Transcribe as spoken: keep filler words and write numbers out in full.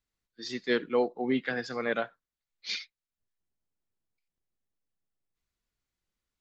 No sé si te lo ubicas de esa manera.